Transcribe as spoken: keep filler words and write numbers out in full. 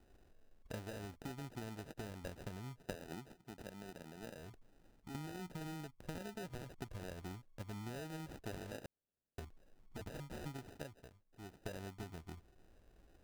as I was given to understand by Fenham Sands, Lieutenant N N A, in maintaining the private hospitality of a northern state that had been dispensing to his family dignity.